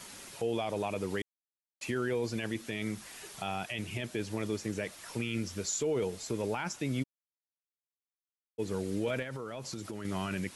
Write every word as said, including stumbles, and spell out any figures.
pull out a lot of the materials and everything. Uh, and hemp is one of those things that cleans the soil. So the last thing you or whatever else is going on in the